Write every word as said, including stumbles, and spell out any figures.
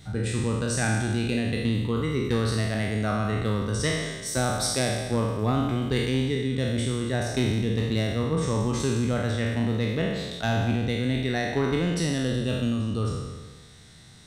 Update show করতেছে। আমি যদি এখানে একটা ক্লিক করে দিই দেখতে পাচ্ছেন এখানে কিন্তু আমাদেরকে বলতেছে সাবস্ক্রাইব ফর ওয়ান টু। তো এই যে দুইটা বিষয় হচ্ছে আজকে ভিডিওতে ক্লিয়ার করবো। সো অবশ্যই ভিডিওটা শেয়ার পর্যন্ত দেখবেন আর ভিডিওতে এখানে একটি লাইক করে দিবেন। চ্যানেলে যদি আপনি নতুন দর্শক